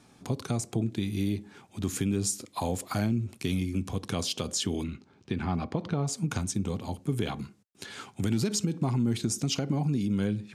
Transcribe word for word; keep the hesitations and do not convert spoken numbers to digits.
podcast punkt de und du findest auf allen gängigen Podcast-Stationen den Hana Podcast und kannst ihn dort auch bewerben. Und wenn du selbst mitmachen möchtest, dann schreib mir auch eine E-Mail.